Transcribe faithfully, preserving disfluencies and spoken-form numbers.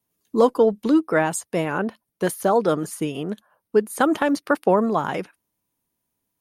Local bluegrass band The Seldom Scene would sometimes perform live.